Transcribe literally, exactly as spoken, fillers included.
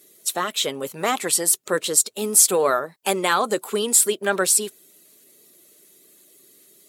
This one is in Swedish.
Satisfaction with mattresses purchased in-store. And now the Queen Sleep Number C